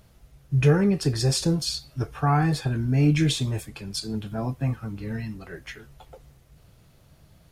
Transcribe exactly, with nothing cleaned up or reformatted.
During its existence, the prize had a major significance in developing Hungarian literature.